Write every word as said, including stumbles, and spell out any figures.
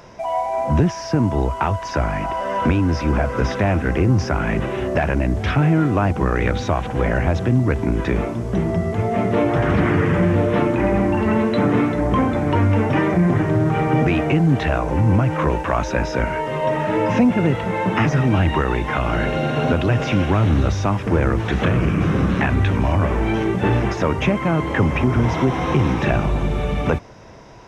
This symbol outside means you have the standard inside that an entire library of software has been written to. The Intel microprocessor. Think of it as a library card that lets you run the software of today and tomorrow. So check out computers with Intel.